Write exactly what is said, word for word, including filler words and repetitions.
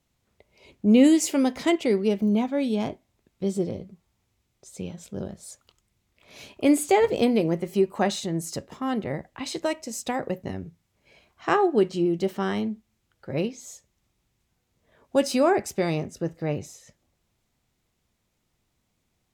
News from a country we have never yet visited. C S Lewis. Instead of ending with a few questions to ponder, I should like to start with them. How would you define grace? What's your experience with grace?